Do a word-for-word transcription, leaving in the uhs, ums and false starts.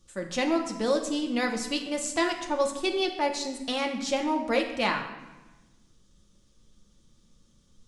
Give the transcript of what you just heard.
for general debility, nervous weakness, stomach troubles, kidney infections, and general breakdown.